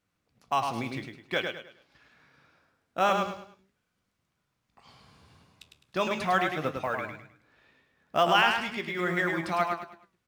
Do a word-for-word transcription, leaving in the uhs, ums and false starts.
Awesome, me too. Good. Good. Um, don't be tardy for the party. Uh, last week, if you were here, we talked